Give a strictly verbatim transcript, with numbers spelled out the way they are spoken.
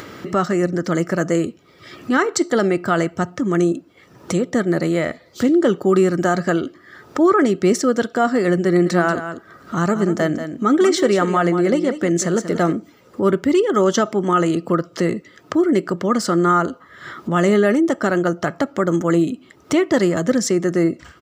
குறிப்பாக இருந்து தொலைக்கிறதே. ஞாயிற்றுக்கிழமை காலை பத்து மணி. தியேட்டர் நிறைய பெண்கள் கூடியிருந்தார்கள். பூரணி பேசுவதற்காக எழுந்து நின்றாள். அரவிந்தன் மங்களேஸ்வரி அம்மாளின் இளைய பெண் செல்லத்திடம் ஒரு பெரிய ரோஜாப்பூ மாலையை கொடுத்து பூரணிக்கு போட சொன்னால். வளையல் அணிந்த கரங்கள் தட்டப்படும் ஒளி தியேட்டரை அதிர செய்தது.